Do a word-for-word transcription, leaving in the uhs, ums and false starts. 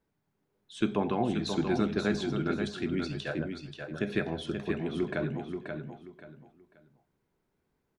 Cependant, il se désintéresse de l'industrie musicale, préférant se produire localement.